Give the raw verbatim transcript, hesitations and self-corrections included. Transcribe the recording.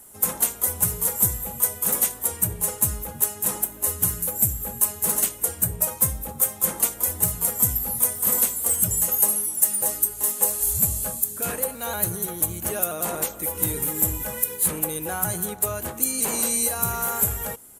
करे नाही इज्जत केहू सुने नाही बतिया